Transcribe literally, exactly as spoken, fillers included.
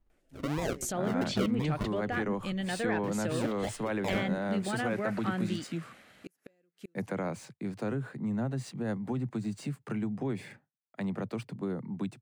Solid routine. We talked about that in another episode. And we want to work on the... Это раз. И во-вторых, не надо себя... Бодипозитив про любовь, а не про то, чтобы быть